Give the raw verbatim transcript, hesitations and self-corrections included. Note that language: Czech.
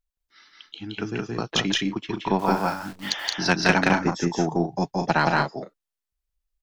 Jindovi patří poděkování za gramatickou opravu.